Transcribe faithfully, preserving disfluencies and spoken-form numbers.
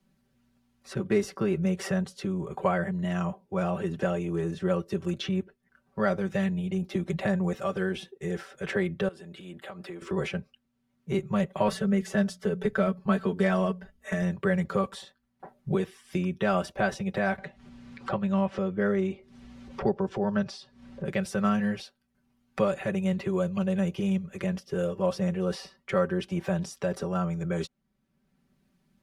So basically, it makes sense to acquire him now while his value is relatively cheap, rather than needing to contend with others if a trade does indeed come to fruition. It might also make sense to pick up Michael Gallup and Brandon Cooks, with the Dallas passing attack coming off a very poor performance against the Niners, but heading into a Monday night game against the Los Angeles Chargers defense that's allowing the most.